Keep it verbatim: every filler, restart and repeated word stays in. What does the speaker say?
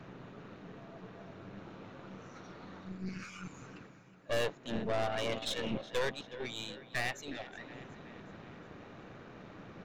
F N Y engine thirty-three passing by.